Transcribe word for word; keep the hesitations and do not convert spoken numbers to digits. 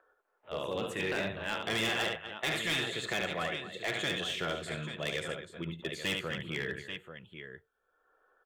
Oh, let's see that. I mean, I, Extran is just kind of like Extran just shrugs and like it's like when it's safer in here. Safer in here.